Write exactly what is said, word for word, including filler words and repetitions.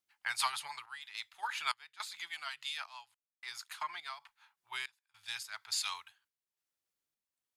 And so I just wanted to read a portion of it just to give you an idea of what is coming up with this episode.